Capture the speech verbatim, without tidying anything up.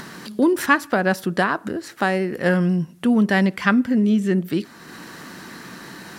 Unfassbar, dass du da bist, weil ähm, du und deine Company sind weg.